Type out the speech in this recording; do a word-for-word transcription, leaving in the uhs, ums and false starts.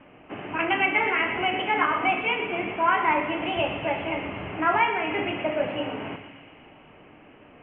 Fundamental mathematical operations is called algebraic expression. Now I am going to pick the question.